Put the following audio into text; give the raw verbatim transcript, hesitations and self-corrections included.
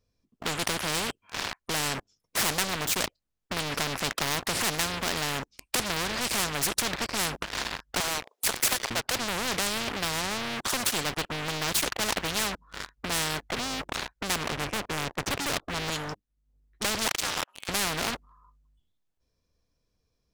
Bởi vì tớ thấy là khả năng là một chuyện, mình còn phải có cái khả năng, gọi là, kết nối với khách hàng và giữ chân khách hàng. Ờ, giữ chân và kết nối ở đây ấy, nó không chỉ là việc mình nói chuyện qua lại với nhau, mà cũng nằm ở cái việc là cái chất lượng mà mình đem lại cho họ như thế nào nữa.